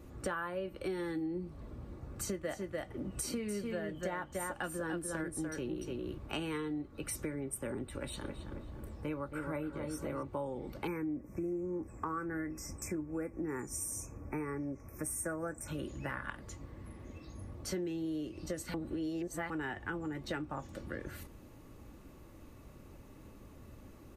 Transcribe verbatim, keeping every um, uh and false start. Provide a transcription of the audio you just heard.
dive in to the to the to, to the, the depths, depths of the uncertainty, uncertainty and experience their intuition. They were they courageous, were courageous, they were bold, and being honored to witness and facilitate that, to me, just means I want to I want to jump off the roof.